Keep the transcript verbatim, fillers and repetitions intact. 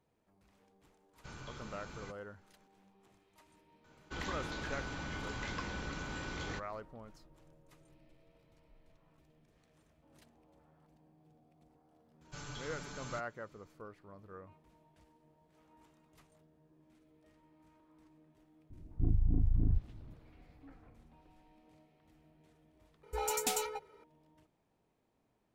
I'll come back for later. Just want to check like, rally points. Maybe I have to come back after the first run through.